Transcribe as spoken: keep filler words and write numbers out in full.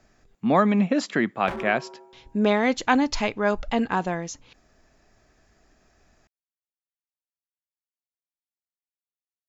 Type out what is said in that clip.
Mormon History Podcast, Marriage on a Tightrope, and others.